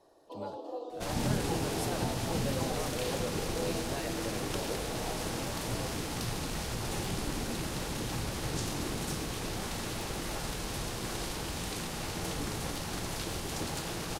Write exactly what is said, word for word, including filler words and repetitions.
جماعة